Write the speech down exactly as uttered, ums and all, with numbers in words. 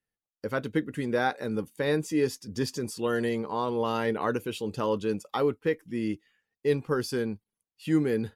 if I had to pick between that and the fanciest distance learning, online, artificial intelligence, I would pick the in-person human